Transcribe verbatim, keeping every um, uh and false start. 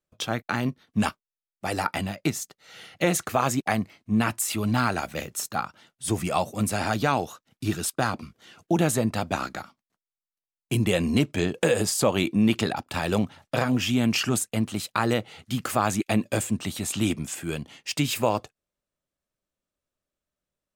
Gottschalk ein? Na, weil er einer ist. Er ist quasi ein nationaler Weltstar, so wie auch unser Herr Jauch, Iris Berben oder Senta Berger. In der Nippel, äh, sorry, Nickelabteilung rangieren schlussendlich alle, die quasi ein öffentliches Leben führen. Stichwort